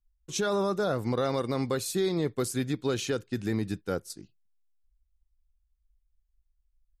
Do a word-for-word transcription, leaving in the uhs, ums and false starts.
Журчала вода в мраморном бассейне посреди площадки для медитаций.